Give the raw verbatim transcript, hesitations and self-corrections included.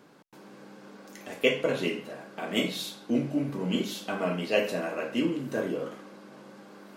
Aquest presenta, a més, un compromís amb el missatge narratiu interior.